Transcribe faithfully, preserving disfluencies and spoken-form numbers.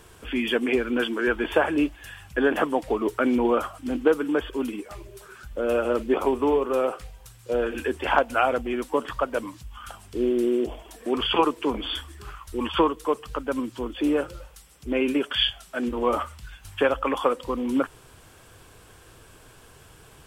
في جماهير النجم الرياضي الساحلي، اللي نحب نقولوا أنه من باب المسؤولية بحضور الاتحاد العربي لكرة القدم ولصورة تونس ولصورة كرة القدم التونسية، ما يليقش أنه الفرق الأخرى تكون